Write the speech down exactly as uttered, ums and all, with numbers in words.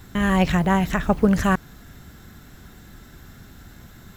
ได้ค่ะได้ค่ะขอบคุณค่ะ